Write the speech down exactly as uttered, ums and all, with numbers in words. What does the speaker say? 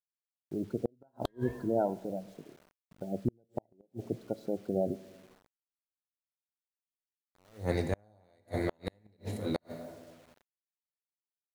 والقتال بقى حوالين القلاع وشارع الشريف، ففي حاجات ممكن تكسر القلاع دي. يعني ده كان معناه إن الفلاح